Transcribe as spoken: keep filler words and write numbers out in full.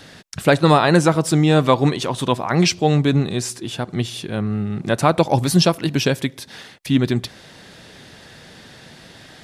Vielleicht nochmal eine Sache zu mir, warum ich auch so drauf angesprungen bin, ist, ich habe mich ähm, in der Tat doch auch wissenschaftlich beschäftigt, viel mit dem